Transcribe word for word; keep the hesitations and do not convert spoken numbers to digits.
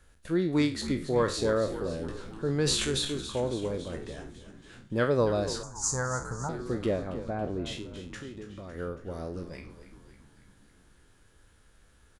Three weeks before Sarah fled, her mistress was called away by death. Nevertheless, Sarah could not forget how badly she had been treated by her while living.